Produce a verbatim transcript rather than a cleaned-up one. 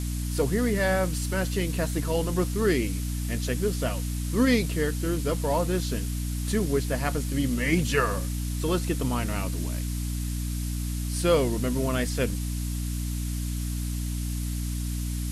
So here we have Smash Chain Casting Call number three, and check this out, three characters up for audition, two of which that happens to be major. So let's get the minor out of the way. So remember when I said